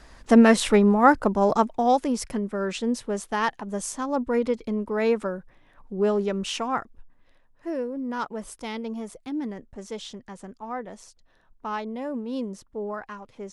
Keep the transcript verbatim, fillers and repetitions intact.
The most remarkable of all these conversions was that of the celebrated engraver William Sharp, who, notwithstanding his eminent position as an artist, by no means bore out his